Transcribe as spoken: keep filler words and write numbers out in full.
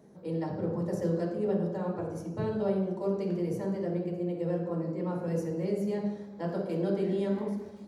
En las propuestas educativas no estaban participando. Hay un corte interesante también que tiene que ver con el tema afrodescendencia, datos que no teníamos